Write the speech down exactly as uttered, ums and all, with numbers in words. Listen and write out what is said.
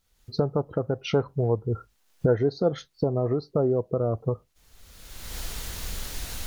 Producenta trafia trzech młodych: reżyser, scenarzysta i operator.